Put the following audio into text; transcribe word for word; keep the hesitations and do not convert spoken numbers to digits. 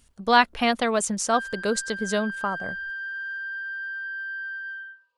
The Black Panther was himself the ghost of his own father.